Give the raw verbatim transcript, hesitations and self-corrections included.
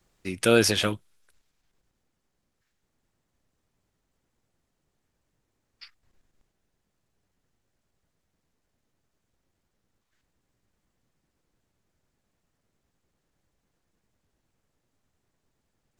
y todo ese show.